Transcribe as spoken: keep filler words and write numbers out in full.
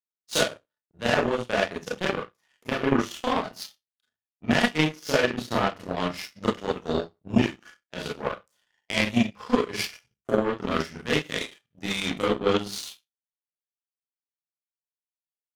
So, that was back in September. Now, in response, Matt Gaetz decided it was time to launch the political nuke, as it were. And he pushed for the motion to vacate. The vote was